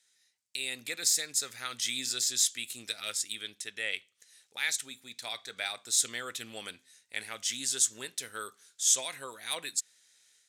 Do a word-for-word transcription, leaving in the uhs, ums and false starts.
and get a sense of how Jesus is speaking to us even today. Last week we talked about the Samaritan woman and how Jesus went to her, sought her out,